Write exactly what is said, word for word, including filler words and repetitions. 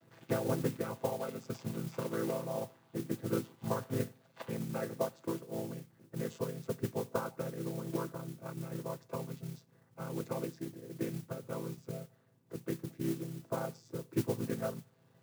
you know, one big downfall why the system didn't sell very well at all is because it's marketed in Magnavox stores only initially, and so people thought that it would only work on, on Magnavox televisions, uh, which obviously it didn't, but that was uh, the big confusing thoughts of people who didn't have